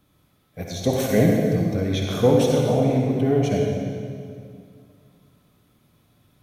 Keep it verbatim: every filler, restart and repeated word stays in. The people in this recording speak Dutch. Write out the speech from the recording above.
Het is toch vreemd dat deze grootste olieimporteur zijn